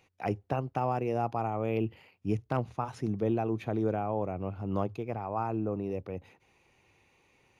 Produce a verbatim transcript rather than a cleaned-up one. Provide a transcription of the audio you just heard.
hay tanta variedad para ver y es tan fácil ver la lucha libre ahora, no, no hay que grabarlo ni de